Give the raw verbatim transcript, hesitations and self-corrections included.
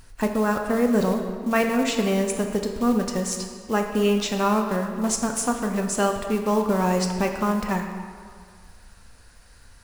I go out very little. My notion is that the diplomatist, like the ancient augur, must not suffer himself to be vulgarized by contact.